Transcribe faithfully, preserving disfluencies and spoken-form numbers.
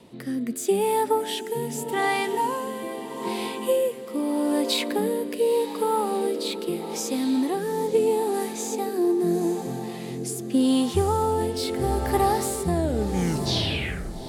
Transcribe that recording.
Как девушка стройная, иголочка к иголочке, всем нравилась она, спиёчка красавица.